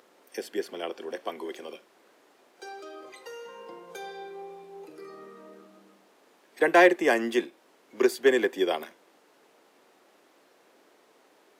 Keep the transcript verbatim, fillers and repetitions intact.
S B S മലയാളത്തിലൂടെ പങ്കുവയ്ക്കുന്നത്. രണ്ടായിരത്തി അഞ്ചിൽ ബ്രിസ്ബനിലെത്തിയതാണ്.